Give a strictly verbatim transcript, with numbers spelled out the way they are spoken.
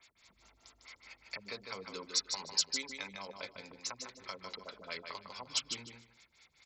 And then how it looks on the screen and how I can decide if I want to apply it on the home screen.